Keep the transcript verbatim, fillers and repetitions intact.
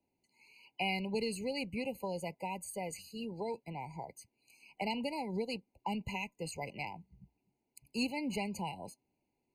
And what is really beautiful is that God says he wrote in our hearts. And I'm going to really unpack this right now. Even Gentiles,